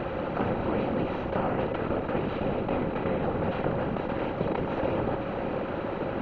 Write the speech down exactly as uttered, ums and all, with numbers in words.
I really started to appreciate imperial measurements in this era.